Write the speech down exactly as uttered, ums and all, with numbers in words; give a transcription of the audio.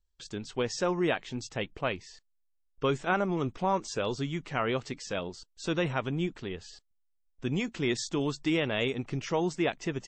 substance where cell reactions take place. Both animal and plant cells are eukaryotic cells, so they have a nucleus. The nucleus stores D N A and controls the activity